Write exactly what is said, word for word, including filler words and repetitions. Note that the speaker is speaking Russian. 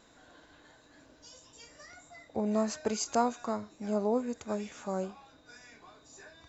у нас приставка не ловит wi fi